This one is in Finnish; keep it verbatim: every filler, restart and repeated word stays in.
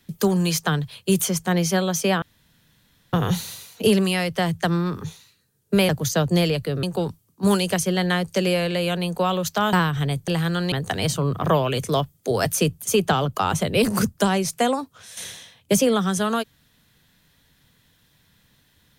tunnistan itsestäni sellaisia äh, ilmiöitä, että meillä kun sä oot neljäkymmentä, niin kuin mun ikäisille näyttelijöille jo niin kuin alusta päähän, että hän on nimeltä, niin sun roolit loppuu, että sit, sit alkaa se niin kuin taistelu. Ja silloinhan se on oikein.